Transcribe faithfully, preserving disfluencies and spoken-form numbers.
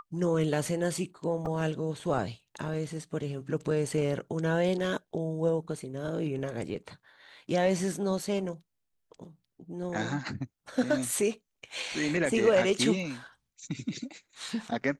No, en la cena así como algo suave. A veces, por ejemplo, puede ser una avena, un huevo cocinado y una galleta. Y a veces no ceno. No, Ajá, sí. sí, Sí, mira sigo que derecho. aquí, acá,